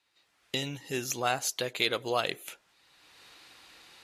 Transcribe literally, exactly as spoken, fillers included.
In his last decade of life.